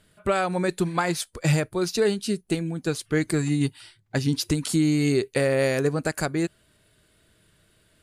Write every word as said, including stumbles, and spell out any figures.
Para um momento mais é, positivo, a gente tem muitas percas e a gente tem que é, levantar a cabeça.